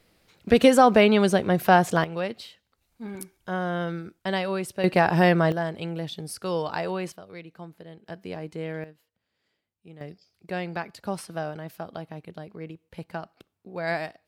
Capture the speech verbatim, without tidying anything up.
Because Albanian was like my first language, mm. um, and I always spoke at home, I learned English in school, I always felt really confident at the idea of, you know, going back to Kosovo, and I felt like I could like really pick up where